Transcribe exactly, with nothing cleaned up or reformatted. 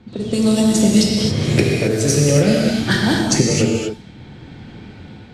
Pero tengo ganas de verte. ¿Qué te parece, señora? Ajá. Si nos